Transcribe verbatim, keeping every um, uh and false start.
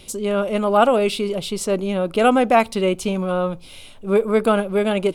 You know, in a lot of ways, she she said, you know, get on my back today, team. Um, we're, we're gonna we're gonna get